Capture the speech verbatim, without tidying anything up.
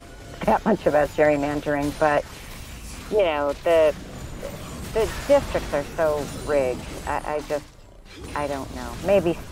that much about gerrymandering, but, you know, the the districts are so rigged. I, I just, I don't know. Maybe